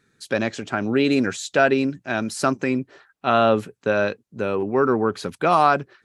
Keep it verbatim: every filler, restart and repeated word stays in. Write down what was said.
spend extra time reading or studying um, something of the the word or works of God,